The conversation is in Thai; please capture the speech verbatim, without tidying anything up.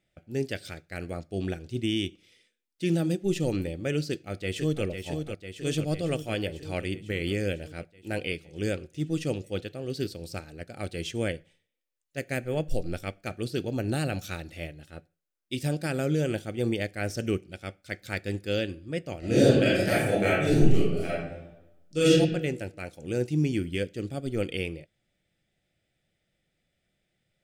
เนื่องจากขาดการวางปุ่มหลังที่ดีจึงทำให้ผู้ชมเนี่ยไม่รู้สึกเอาใจช่วยตัวละครโดยเฉพาะตัวละครอย่างทอริส เบเยอร์นะครับนางเอกของเรื่องที่ผู้ชมควรจะต้องรู้สึกสงสารและก็เอาใจช่วยแต่กลายเป็นว่าผมนะครับกลับรู้สึกว่ามันน่ารำคาญแทนนะครับอีกทั้งการเล่าเรื่องนะครับยังมีอาการสะดุดนะครับขาดๆเกินๆไม่ต่อเนื่องและการโฟกัสไม่ถูกจุดนะครับโดยเฉพาะประเด็นต่างๆของเรื่องที่มีอยู่เยอะจนภาพยนตร์เองเนี่ย